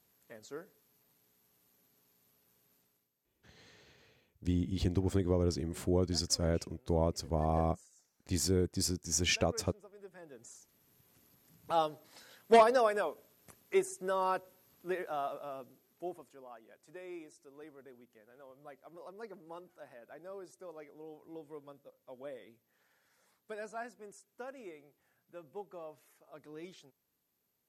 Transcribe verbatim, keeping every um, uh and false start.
Answer. Wie ich in Dubrovnik war, war das eben vor dieser Zeit und dort war diese, diese, diese Stadt hat... Um, well, I know, I know. It's not uh, uh, fourth of July yet. Today is the Labor Day weekend. I know, I'm like, I'm, I'm like a month ahead. I know it's still like a little, little over a month away. But as I've been studying the book of uh, Galatians,